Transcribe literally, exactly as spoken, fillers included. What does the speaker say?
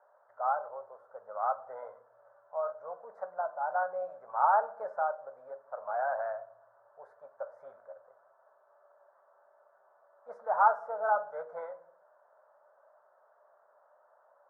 सवाल हो तो उसका जवाब दें, और जो कुछ अल्लाह ताला ने इजमाल के साथ मदीयत फरमाया है उसकी तफसील कर दें। इस लिहाज से अगर आप देखें